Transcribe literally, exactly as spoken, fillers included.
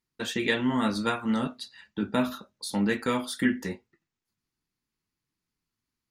rattache également à Zvartnots de par son décor sculpté.